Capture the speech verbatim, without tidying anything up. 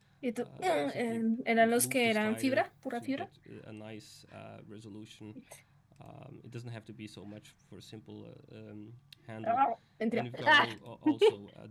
¿Y tú? Uh, basically Eh, ¿Eran los move que the eran slider fibra, pura to fibra? get a nice uh, resolution. Um, it doesn't have to be so much for a simple uh, um, handle. Mentira. And we've got al- also uh,